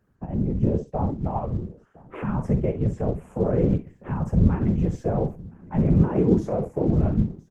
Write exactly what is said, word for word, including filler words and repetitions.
and you just don't know how to get yourself free, how to manage yourself, and it may also fall